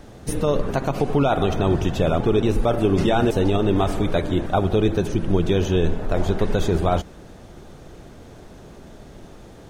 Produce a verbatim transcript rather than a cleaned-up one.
Jest to taka popularność nauczyciela, który jest bardzo lubiany, ceniony, ma swój taki autorytet wśród młodzieży, także to też jest ważne.